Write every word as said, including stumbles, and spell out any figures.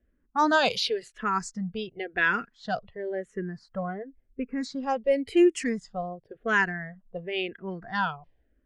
All night she was tossed and beaten about, shelterless in the storm, because she had been too truthful to flatter the vain old owl.